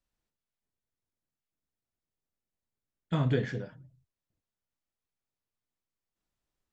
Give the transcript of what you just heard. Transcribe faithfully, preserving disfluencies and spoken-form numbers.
嗯，对，是的。